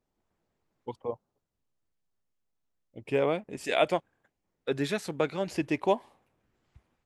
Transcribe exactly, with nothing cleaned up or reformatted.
pour toi. Ok, ouais. Et c'est- attends, euh, déjà son background c'était quoi?